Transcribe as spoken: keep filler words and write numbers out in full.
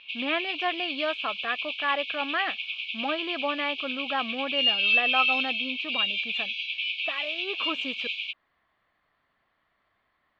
म्यानेजरले यस हप्ताको कार्यक्रममा मैले बनाएको लुगा मोडेलहरूलाई लगाउन दिन्छु भनेकी छन्। साह्रै खुसी छु।